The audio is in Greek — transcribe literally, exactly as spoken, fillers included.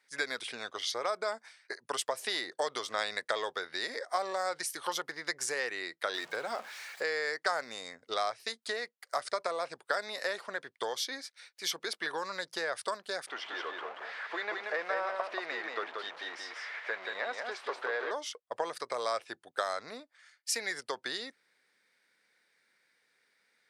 στην ταινία του χίλια εννιακόσια σαράντα. Προσπαθεί όντως να είναι καλό παιδί, αλλά δυστυχώς επειδή δεν ξέρει καλύτερα, ε, κάνει λάθη και αυτά τα λάθη που κάνει έχουν επιπτώσεις, τις οποίες πληγώνουν και αυτόν και αυτούς γύρω του. Που είναι ένα, αυτή είναι η ρητορική της ταινίας και στο τέλος, από όλα αυτά τα λάθη που κάνει, συνειδητοποιεί